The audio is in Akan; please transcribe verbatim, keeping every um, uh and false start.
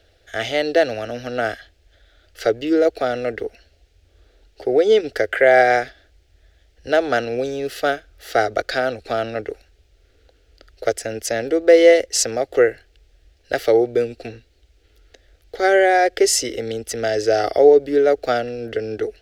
Ahɛn dan hɔn ho a fa bi kwan no do. Kɔ w'enyim kakra na man wo nyimfa fa abakan kwan no do. Kɔ tsentsen do bɛyɛ sema kor na fa wo benkum. Kɔ ara kesi Emintimaadze a ɔwɔ Beulah kwan no do no do.